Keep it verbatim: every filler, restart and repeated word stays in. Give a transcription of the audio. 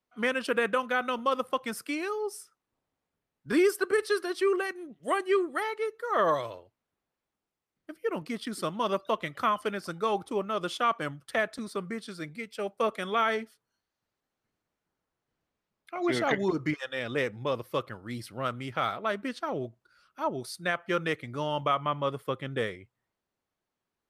manager that don't got no motherfucking skills? These the bitches that you letting run you ragged, girl. If you don't get you some motherfucking confidence and go to another shop and tattoo some bitches and get your fucking life, I wish yeah, I would be in there and let motherfucking Reese run me hot. Like, bitch, I will, I will snap your neck and go on by my motherfucking day.